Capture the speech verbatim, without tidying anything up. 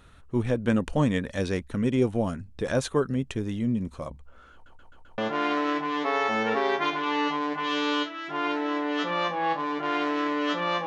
who had been appointed as a committee of one to escort me to the Union Club.